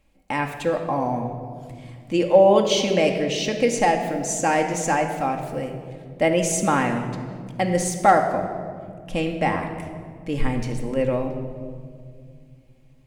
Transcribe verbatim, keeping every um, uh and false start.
After all. The old shoemaker shook his head from side to side thoughtfully. Then he smiled, and the sparkle came back behind his little